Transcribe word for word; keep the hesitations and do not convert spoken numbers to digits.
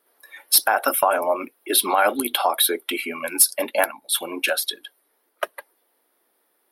Spathiphyllum is mildly toxic to humans and animals when ingested.